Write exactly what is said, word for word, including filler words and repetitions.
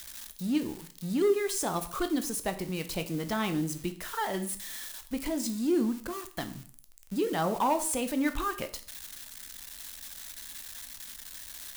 You, you yourself couldn't have suspected me of taking the diamonds because, because you got them. You know, all safe in your pocket.